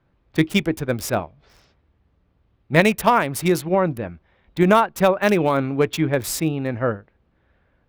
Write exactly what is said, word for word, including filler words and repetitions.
to keep it to themselves. Many times he has warned them, do not tell anyone what you have seen and heard.